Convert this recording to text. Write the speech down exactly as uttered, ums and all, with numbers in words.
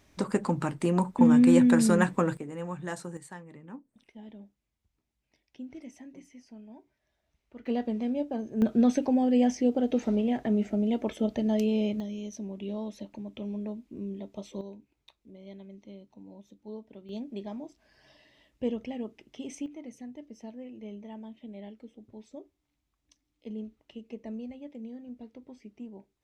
que compartimos con aquellas personas Mm, con las que tenemos lazos de sangre, ¿no? claro. Qué interesante es eso, ¿no? Porque la pandemia, pues, no, no sé cómo habría sido para tu familia. En mi familia, por suerte, nadie, nadie se murió. O sea, es como todo el mundo mm, lo pasó medianamente como se pudo, pero bien, digamos. Pero claro, que, que es interesante a pesar del, del drama en general que supuso, el, im- que, que también haya tenido un impacto positivo.